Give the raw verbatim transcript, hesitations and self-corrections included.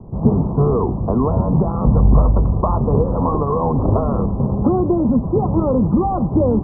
Dig through and land down's a perfect spot to hit him on their own turf. Heard there's a shitload of gloves there.